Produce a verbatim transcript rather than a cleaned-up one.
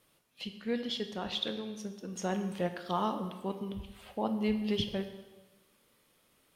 Figürliche Darstellungen sind in seinem Werk rar und wurden vornehmlich als